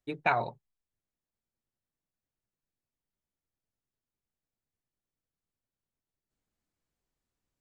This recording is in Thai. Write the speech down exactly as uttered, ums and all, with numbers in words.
ยุคเก่า